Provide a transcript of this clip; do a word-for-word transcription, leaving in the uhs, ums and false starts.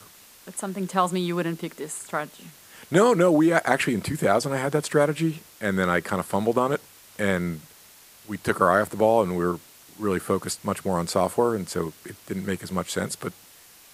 But something tells me you wouldn't pick this strategy. No, no. We actually, in two thousand, I had that strategy, and then I kind of fumbled on it, and we took our eye off the ball, and we were really focused much more on software, and so it didn't make as much sense. But